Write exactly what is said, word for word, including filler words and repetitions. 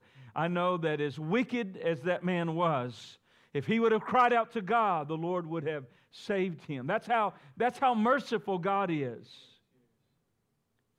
I know that as wicked as that man was, if he would have cried out to God, the Lord would have saved him. That's how, that's how merciful God is.